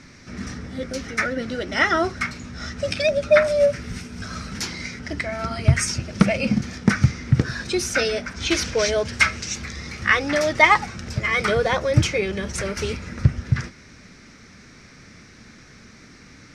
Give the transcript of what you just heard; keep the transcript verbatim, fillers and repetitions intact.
I don't know if you want to do it now. Thank you, thank you, thank you. Good girl, I guess you can say. Just say it. She's spoiled. I know that, and I know that one true. No, Sophie.